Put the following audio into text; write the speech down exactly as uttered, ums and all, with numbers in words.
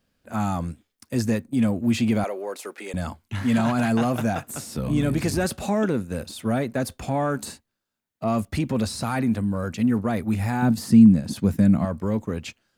um, is that, you know, we should give out awards for P and L, you know, and I love that, so you know, amazing. Because that's part of this, right? That's part of people deciding to merge. And you're right. We have seen this within our brokerage.